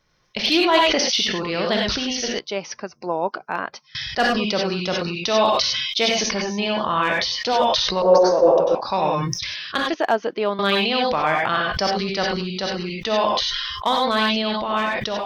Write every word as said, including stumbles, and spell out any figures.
If you like this tutorial, then please visit Jessica's blog at w w w dot jessicas nail art dot blogspot dot com and visit us at the online nail bar at w w w dot online nail bar dot com.